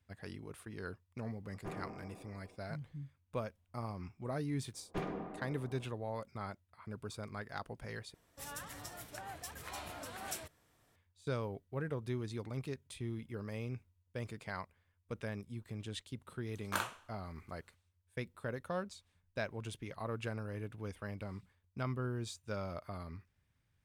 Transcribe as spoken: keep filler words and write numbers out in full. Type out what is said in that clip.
like how you would for your normal bank account and anything like that. Mm-hmm. But um, what I use, it's kind of a digital wallet, not one hundred percent like Apple Pay or so what it'll do is you'll link it to your main bank account, but then you can just keep creating um, like fake credit cards that will just be auto-generated with random numbers, the um,